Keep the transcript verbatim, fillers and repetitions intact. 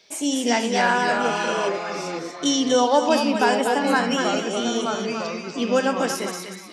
Sí, la haría bien. Y luego, pues mi padre está en Madrid y, y bueno, pues es,